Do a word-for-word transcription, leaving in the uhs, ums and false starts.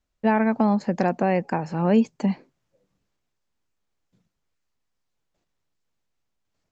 Larga cuando se trata de casa, ¿oíste?